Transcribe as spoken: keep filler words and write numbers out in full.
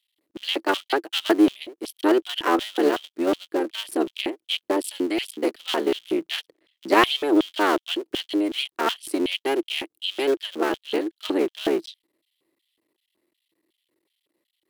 ब्लैकआउटक अवधिमे स्थल पर आबैबला उपयोगकर्ता सभकेँ एकटा संदेश देखबा लेल भेटत जाहिमे हुनका अपन प्रतिनिधि आ सीनेटरकेँ ईमेल करबाक लेल कहैत अछि।